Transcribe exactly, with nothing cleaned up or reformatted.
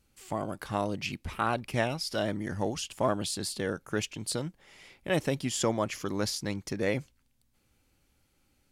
Pharmacology Podcast. I am your host, pharmacist Eric Christensen, and I thank you so much for listening today.